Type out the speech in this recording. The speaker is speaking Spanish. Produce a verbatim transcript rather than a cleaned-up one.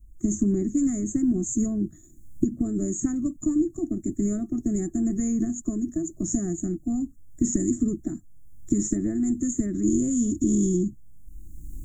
te sumergen a esa emoción. Y cuando es algo cómico, porque he tenido la oportunidad también de ir a las cómicas, o sea, es algo que usted disfruta, que usted realmente se ríe y, y,